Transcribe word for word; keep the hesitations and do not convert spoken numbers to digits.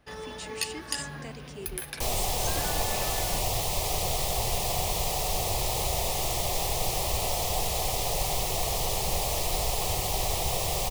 Feature shifts dedicated to